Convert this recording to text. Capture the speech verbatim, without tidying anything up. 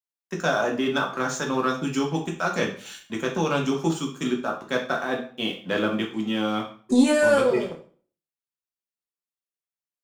kita kan dia nak perasan orang tu Johor ke tak kan. Dia kata orang Johor suka letak perkataan eh dalam dia punya yeah.